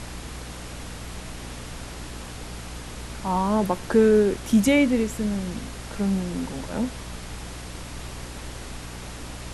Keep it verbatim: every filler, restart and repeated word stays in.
아, 막 그 디제이들이 쓰는 그런 건가요?